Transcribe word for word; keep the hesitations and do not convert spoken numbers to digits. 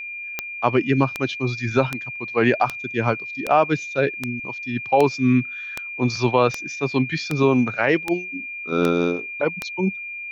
Aber ihr macht manchmal so die Sachen kaputt, weil ihr achtet ja halt auf die Arbeitszeiten, auf die Pausen und sowas. Ist das so ein bisschen so ein Reibung, äh, Reibungspunkt?